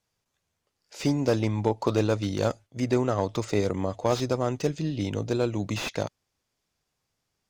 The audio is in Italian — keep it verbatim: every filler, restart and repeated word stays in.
Fin dall'imbocco della via vide un'auto ferma quasi davanti al villino della Lubiskaja.